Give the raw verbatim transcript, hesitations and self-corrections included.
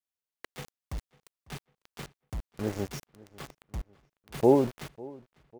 This is food, food, food.